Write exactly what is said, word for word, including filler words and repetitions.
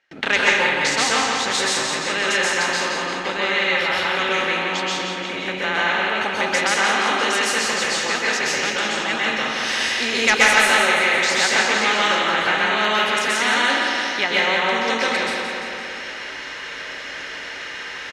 recompensamos ese tipo de descanso, un tipo de bajar los ritmos, intentar compensar todos esos esfuerzos que se hicieron en su momento. ¿Y qué ha pasado? Que se ha continuado matando profesional y ha llegado a un punto que